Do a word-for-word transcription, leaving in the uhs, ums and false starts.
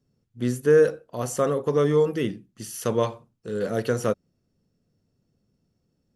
Bizde hastane o kadar yoğun değil. Biz sabah e, erken saat